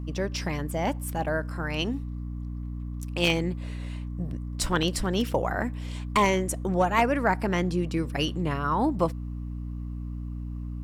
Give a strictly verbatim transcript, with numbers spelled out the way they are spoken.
major transits that are occurring in twenty twenty-four. And what I would recommend you do right now before